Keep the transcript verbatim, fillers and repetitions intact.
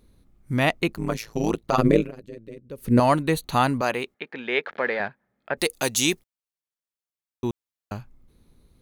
ਮੈਂ ਇੱਕ ਮਸ਼ਹੂਰ ਤਾਮਿਲ ਰਾਜੇ ਦੇ ਦਫ਼ਨਾਉਣ ਦੇ ਸਥਾਨ ਬਾਰੇ ਇੱਕ ਲੇਖ ਪੜ੍ਹਿਆ ਅਤੇ ਅਜੀਬ